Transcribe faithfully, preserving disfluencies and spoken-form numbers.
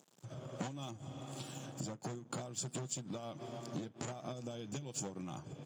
Ona za koju kažete da je, pra, da je delotvorna,